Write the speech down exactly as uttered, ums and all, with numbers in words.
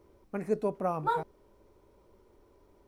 มันคือตัวปลอมครับ